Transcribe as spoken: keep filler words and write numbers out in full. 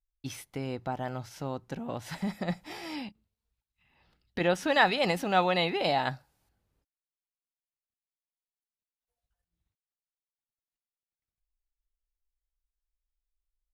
Viste, para nosotros. Pero suena bien, es una buena idea.